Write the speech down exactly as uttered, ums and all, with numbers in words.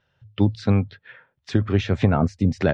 Dutzend zyprischer Finanzdienstleister